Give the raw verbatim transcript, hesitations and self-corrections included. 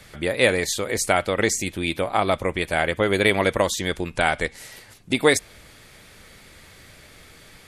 e adesso è stato restituito alla proprietaria. Poi vedremo le prossime puntate di questo.